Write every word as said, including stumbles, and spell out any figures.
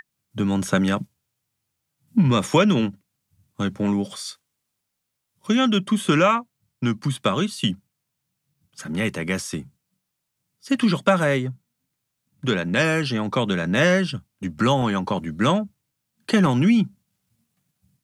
demande Samia. Ma foi non, répond l'ours. Rien de tout cela ne pousse par ici. Samia est agacée. C'est toujours pareil. De la neige et encore de la neige, du blanc et encore du blanc. Quel ennui!